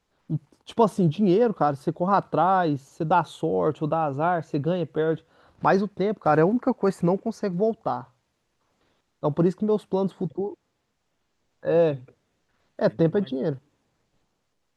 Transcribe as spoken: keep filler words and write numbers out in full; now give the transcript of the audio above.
E, tipo assim, dinheiro, cara, você corre atrás, você dá sorte ou dá azar, você ganha, perde. Mas o tempo, cara, é a única coisa que você não consegue voltar. Então, por isso que meus planos futuros é, é tempo é dinheiro.